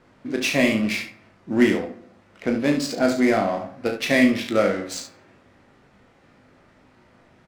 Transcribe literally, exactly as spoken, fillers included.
the change real, convinced as we are that changed loaves